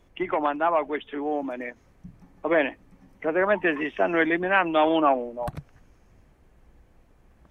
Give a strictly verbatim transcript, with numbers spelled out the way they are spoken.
chi comandava questi uomini. Va bene, praticamente si stanno eliminando a uno a uno.